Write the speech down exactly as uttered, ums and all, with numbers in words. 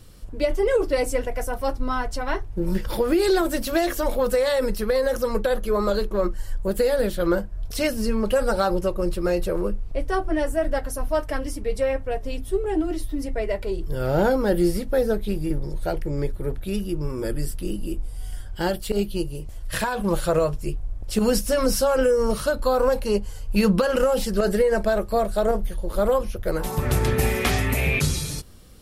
بیا ته نه ورته چې تل کثافات ما چوا خو ویل چې چې وکسم خو ته یم چې به نکسم موټر کې و مغه کوم وته یې شمه چې موټر نه غاغو ته کوم چې ما چوي اته په نظر د کثافات کم دي به جای پرته څومره نور ستونزې پیدا کوي ها مریضي پیدا کیږي خلک میکروب کیږي مریض کیږي هر چی کیږي خلک خراب دي چې وسته مثال خو کار وکي یو بل راشد و درې نه پر کار خراب کی خو خراب شو کنه